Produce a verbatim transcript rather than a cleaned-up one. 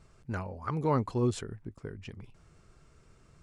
No, I'm going closer, declared Jimmy.